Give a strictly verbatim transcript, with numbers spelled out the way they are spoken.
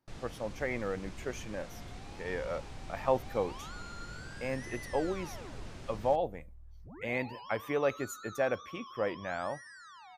personal trainer, a nutritionist, okay, a, a health coach, and it's always evolving. And I feel like it's it's at a peak right now